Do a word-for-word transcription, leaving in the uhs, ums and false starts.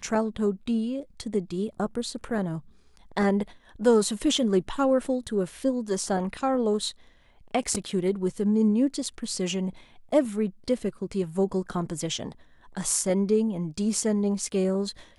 contralto D to the D upper soprano, and, though sufficiently powerful to have filled the San Carlos, executed with the minutest precision every difficulty of vocal composition, ascending and descending scales,